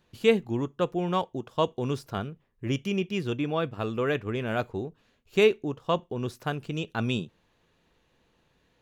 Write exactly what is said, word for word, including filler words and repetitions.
বিশেষ গুৰুত্বপূৰ্ণ উৎসৱ অনুষ্ঠান ৰীতি-নীতি যদি মই ভালদৰে ধৰি নাৰাখোঁ সেই উৎসৱ অনুষ্ঠানখিনি আমি